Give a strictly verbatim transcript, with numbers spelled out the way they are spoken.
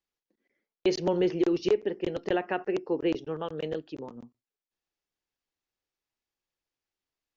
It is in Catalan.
És molt més lleuger perquè no té la capa que cobreix normalment el quimono.